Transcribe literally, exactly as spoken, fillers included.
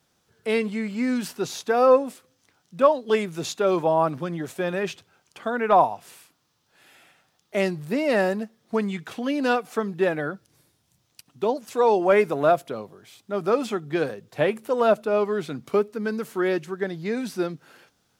and you use the stove, don't leave the stove on when you're finished. Turn it off. And then, when you clean up from dinner, don't throw away the leftovers. No, those are good. Take the leftovers and put them in the fridge. We're going to use them